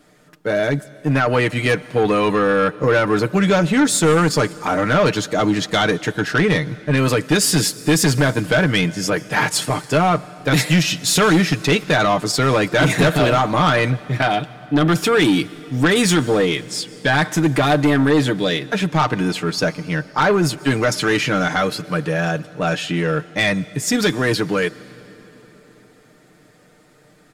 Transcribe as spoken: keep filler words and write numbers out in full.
bag. And that way, if you get pulled over or whatever, it's like, what do you got here, sir? It's like, I don't know. It just got, we just got it trick or treating. And it was like, this is this is methamphetamine. He's like, that's fucked up. That's you, should, sir. You should take that, officer. Like that's yeah. definitely not mine. Yeah. Number three, razor blades. Back to the goddamn razor blade. I should pop into this for a second here. I was doing restoration on a house with my dad last year, and it seems like razor blade.